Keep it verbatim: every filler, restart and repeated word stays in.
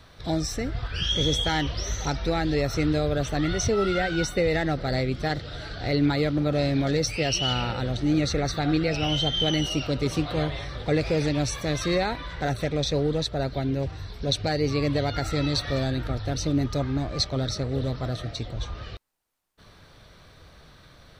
once, que se están actuando y haciendo obras también de seguridad, y este verano, para evitar el mayor número de molestias a, a los niños y a las familias, vamos a actuar en cincuenta y cinco colegios de nuestra ciudad para hacerlos seguros, para cuando los padres lleguen de vacaciones puedan encontrarse un entorno escolar seguro para sus chicos.